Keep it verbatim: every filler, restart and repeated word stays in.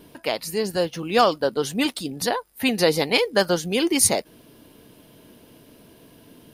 Aquests des de juliol de dos mil quinze fins a gener de dos mil disset.